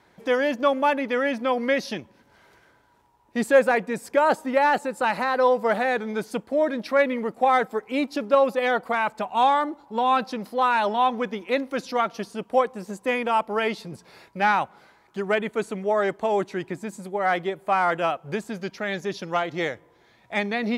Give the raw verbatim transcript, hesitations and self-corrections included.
If there is no money, there is no mission. He says, I discussed the assets I had overhead and the support and training required for each of those aircraft to arm, launch, and fly, along with the infrastructure to support the sustained operations. Now, get ready for some warrior poetry, because this is where I get fired up. This is the transition right here. And then he